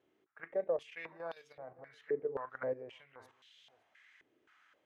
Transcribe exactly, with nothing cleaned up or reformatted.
Cricket Australia is an administrative organisation responsible